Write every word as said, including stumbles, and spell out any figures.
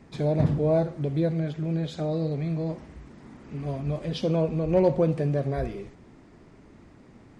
Se van a jugar los viernes, lunes, sábado, domingo. No, no, eso no, no, no lo puede entender nadie.